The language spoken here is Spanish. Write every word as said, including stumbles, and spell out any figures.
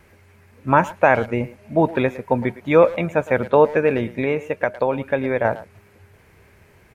Más tarde, Butler se convirtió en sacerdote de la Iglesia Católica Liberal.